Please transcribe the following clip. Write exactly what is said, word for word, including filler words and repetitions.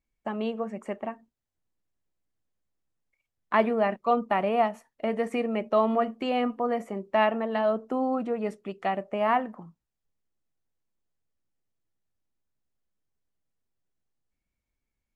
amigos, etcétera. Ayudar con tareas, es decir, me tomo el tiempo de sentarme al lado tuyo y explicarte algo.